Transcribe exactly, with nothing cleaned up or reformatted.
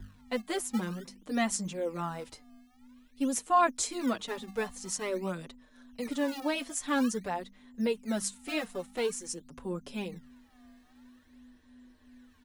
At this moment the messenger arrived. He was far too much out of breath to say a word, and could only wave his hands about and make the most fearful faces at the poor king.